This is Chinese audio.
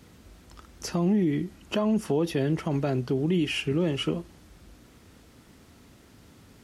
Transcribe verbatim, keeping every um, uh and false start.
曾与张佛泉创办独立时论社。